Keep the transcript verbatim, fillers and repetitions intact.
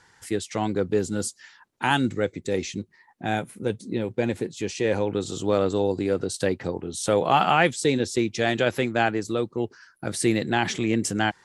a stronger business and reputation uh, that you know benefits your shareholders as well as all the other stakeholders. So I, I've seen a sea change. I think that is local. I've seen it nationally, internationally.